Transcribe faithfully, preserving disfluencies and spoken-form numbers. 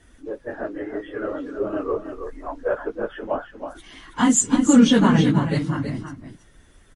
از این پروژه برای ما بفرمایید.